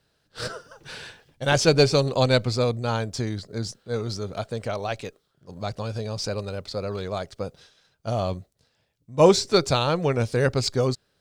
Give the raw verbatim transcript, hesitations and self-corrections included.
And I said this on, on episode nine too. It was, it was the, I think I like it. Like the only thing I said on that episode I really liked. But um, most of the time when a therapist goes,